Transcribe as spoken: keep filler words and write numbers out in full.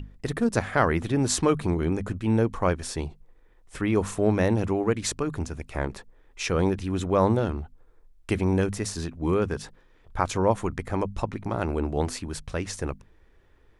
It occurred to Harry that in the smoking room there could be no privacy. Three or four men had already spoken to the Count, showing that he was well known, giving notice, as it were, that Pateroff would become a public man when once he was placed in a